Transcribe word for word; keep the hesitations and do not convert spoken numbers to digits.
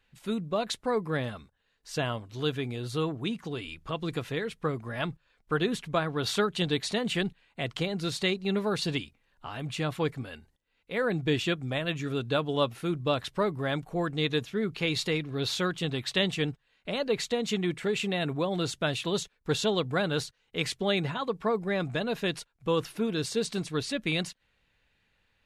Food Bucks program. Sound Living is a weekly public affairs program produced by Research and Extension at Kansas State University. I'm Jeff Wickman. Aaron Bishop, manager of the Double Up Food Bucks program, coordinated through K-State Research and Extension, and Extension Nutrition and Wellness Specialist Priscilla Brennis explained how the program benefits both food assistance recipients